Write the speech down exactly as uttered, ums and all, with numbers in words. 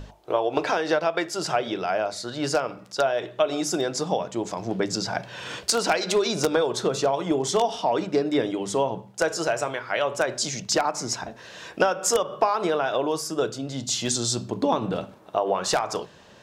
啊，我们看一下它被制裁以来啊，实际上在二零一四年之后啊，就反复被制裁，制裁就一直没有撤销，有时候好一点点，有时候在制裁上面还要再继续加制裁。那这八年来，俄罗斯的经济其实是不断的啊往下走。